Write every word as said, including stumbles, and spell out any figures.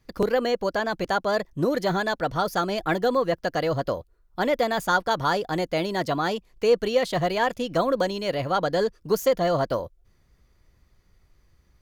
ખુર્રમે પોતાના પિતા પર નૂરજહાંના પ્રભાવ સામે અણગમો વ્યક્ત કર્યો હતો અને તેના સાવકા ભાઈ અને તેણીના જમાઈ તે પ્રિય શહરયારથી ગૌણ બનીને રહેવા બદલ ગુસ્સે થયો હતો.